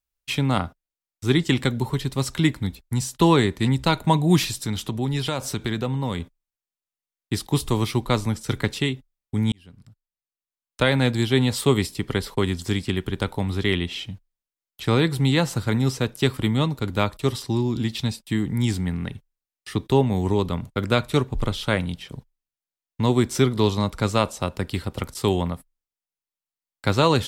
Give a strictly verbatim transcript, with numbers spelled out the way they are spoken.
Зритель как бы хочет воскликнуть: «Не стоит, я не так могуществен, чтобы унижаться передо мной». Искусство вышеуказанных циркачей унижено. Тайное движение совести происходит в зрителе при таком зрелище. Человек-змея сохранился от тех времен, когда актер слыл личностью низменной, шутом и уродом, когда актер попрошайничал. Новый цирк должен отказаться от таких аттракционов. Казалось,